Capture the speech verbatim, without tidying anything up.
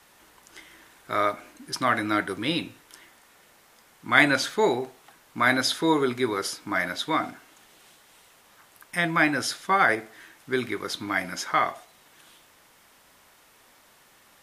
uh, is not in our domain. Minus four, minus four will give us minus one. And minus five will give us minus half.